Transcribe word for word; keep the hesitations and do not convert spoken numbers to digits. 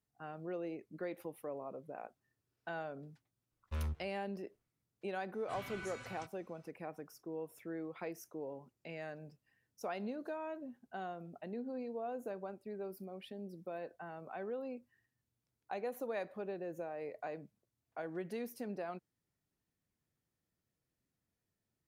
I'm really grateful for a lot of that. Um, and, you know, I grew also grew up Catholic, went to Catholic school through high school. And so I knew God, um, I knew who he was. I went through those motions, but um, I really, I guess the way I put it is I, I, I reduced him down